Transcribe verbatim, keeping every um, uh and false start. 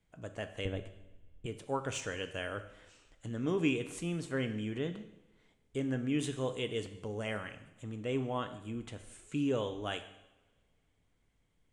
but that they like it's orchestrated there. In the movie, it seems very muted. In the musical, it is blaring. I mean, they want you to feel like